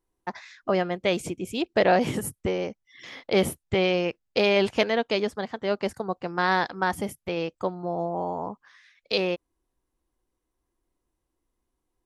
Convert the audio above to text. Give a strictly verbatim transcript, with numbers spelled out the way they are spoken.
obviamente A C/D C, pero este, este, el género que ellos manejan, te digo que es como que más, más este, como